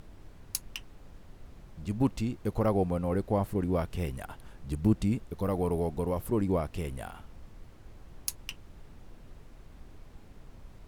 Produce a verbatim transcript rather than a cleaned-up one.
Djibouti ikoragwo mwena ũrĩkũ wa bũrũri wa Kenya? Djibouti ikoragwo rũgongo rwa bũrũri wa Kenya.